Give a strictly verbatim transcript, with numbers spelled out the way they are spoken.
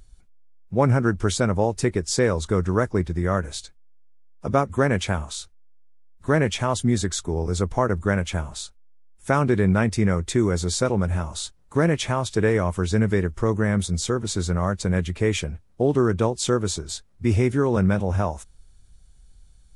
one hundred percent of all ticket sales go directly to the artist. About Greenwich House. Greenwich House Music School is a part of Greenwich House. Founded in nineteen oh two as a settlement house, Greenwich House today offers innovative programs and services in arts and education, older adult services, behavioral and mental health,